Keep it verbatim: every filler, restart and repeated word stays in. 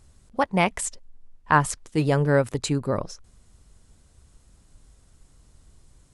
"What next?" asked the younger of the two girls.